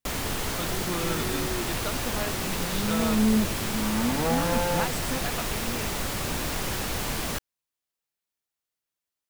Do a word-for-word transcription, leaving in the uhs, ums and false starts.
versuche den Stand zu halten. Ähm, ja, es ist halt einfach irgendwie